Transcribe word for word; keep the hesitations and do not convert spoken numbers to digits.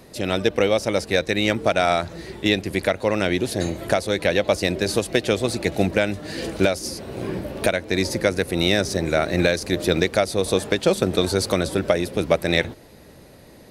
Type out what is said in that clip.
de pruebas a las que ya tenían para identificar coronavirus en caso de que haya pacientes sospechosos y que cumplan las características definidas en la, en la descripción de caso sospechoso. Entonces con esto el país pues va a tener